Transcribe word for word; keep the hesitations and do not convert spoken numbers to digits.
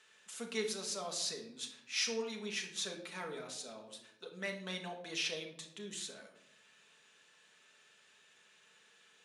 forgives us our sins, surely we should so carry ourselves that men may not be ashamed to do so.